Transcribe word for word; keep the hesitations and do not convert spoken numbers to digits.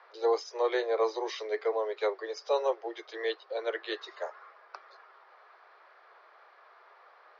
для восстановления разрушенной экономики Афганистана будет иметь энергетика?